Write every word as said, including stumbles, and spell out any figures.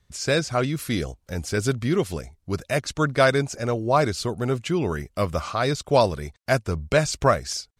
says how you feel and says it beautifully with expert guidance and a wide assortment of jewelry of the highest quality at the best price.